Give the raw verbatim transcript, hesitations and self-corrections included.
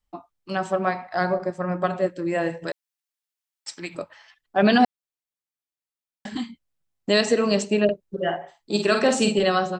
una forma, algo que forme parte de tu vida después. Explico. Al menos debe ser un estilo de vida. Y creo que sí tiene bastante